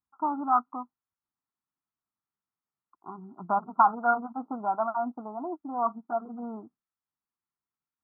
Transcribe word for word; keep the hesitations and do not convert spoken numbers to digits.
खाओगी रात को? अम, बैठ के खाली रहोगे तो फिर ज्यादा माइंड चलेगा ना, इसलिए ऑफिस वाले भी